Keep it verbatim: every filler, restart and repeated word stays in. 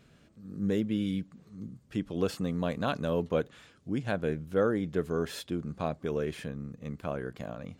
maybe people listening might not know, but we have a very diverse student population in Collier County.